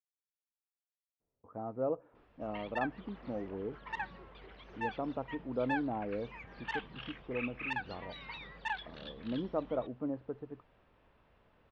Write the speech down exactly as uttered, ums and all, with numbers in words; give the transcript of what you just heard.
Pocházel. V rámci té smlouvy je tam taky udaný nájezd třicet tisíc kilometrů za rok. Není tam teda úplně specifikum